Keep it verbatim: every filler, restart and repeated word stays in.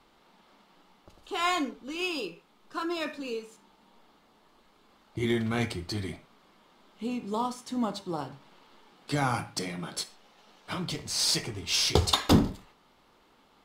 Ken, Lee, come here, please. He didn't make it, did he? He lost too much blood. God damn it. I'm getting sick of this shit.